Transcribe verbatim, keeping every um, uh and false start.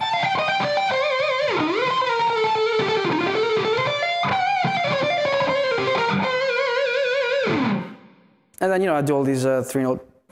And then, you know, I do all these uh, three-note